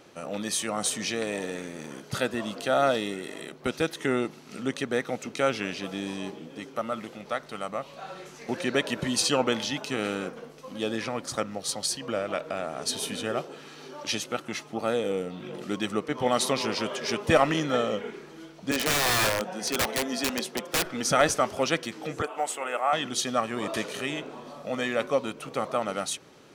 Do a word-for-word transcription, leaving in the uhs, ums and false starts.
On est sur un sujet très délicat et peut-être que le Québec, en tout cas, j'ai, j'ai des, des, pas mal de contacts là-bas, au Québec et puis ici en Belgique, euh, il y a des gens extrêmement sensibles à, à, à ce sujet-là. J'espère que je pourrai euh, le développer. Pour l'instant, je, je, je termine euh, déjà euh, d'essayer d'organiser mes spectacles, mais ça reste un projet qui est complètement sur les rails. Le scénario est écrit, on a eu l'accord de tout un tas, on avait un